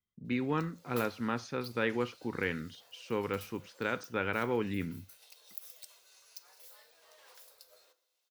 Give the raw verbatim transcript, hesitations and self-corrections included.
Viuen a les masses d'aigües corrents, sobre substrats de grava o llim.